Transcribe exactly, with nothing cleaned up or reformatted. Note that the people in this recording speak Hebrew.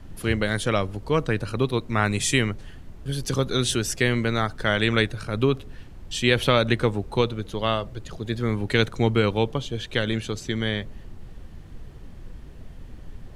מפריעים בעניין של האבוקות, ההתאחדות מענישים. אני חושב שצריך להיות איזשהו הסכם בין הקהלים להתאחדות, שיהיה אפשר להדליק אבוקות בצורה בטיחותית ומבוקרת כמו באירופה, שיש קהלים שעושים